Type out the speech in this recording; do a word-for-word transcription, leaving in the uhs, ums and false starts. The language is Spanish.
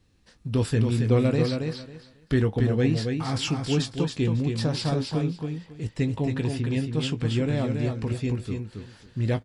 doce mil dólares, pero como veis ha supuesto que muchas altcoins estén con crecimientos superiores al diez por ciento. Mirad